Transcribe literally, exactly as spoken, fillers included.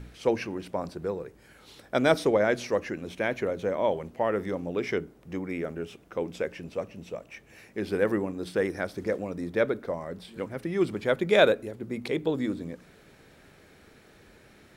social responsibility. And that's the way I'd structure it in the statute. I'd say, oh, and part of your militia duty under code section such and such is that everyone in the state has to get one of these debit cards. You don't have to use it, but you have to get it. You have to be capable of using it.